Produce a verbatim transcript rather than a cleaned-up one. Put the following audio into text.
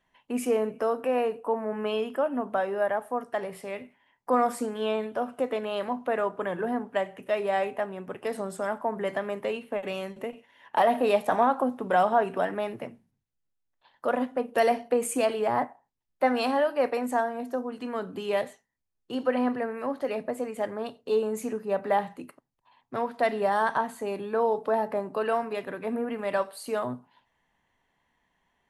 Y siento que como médicos nos va a ayudar a fortalecer conocimientos que tenemos, pero ponerlos en práctica ya y también porque son zonas completamente diferentes a las que ya estamos acostumbrados habitualmente. Con respecto a la especialidad, también es algo que he pensado en estos últimos días y, por ejemplo, a mí me gustaría especializarme en cirugía plástica. Me gustaría hacerlo pues acá en Colombia, creo que es mi primera opción